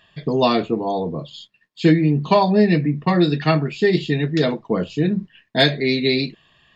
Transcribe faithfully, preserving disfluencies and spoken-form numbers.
the lives of all of us. So you can call in and be part of the conversation if you have a question at eight eight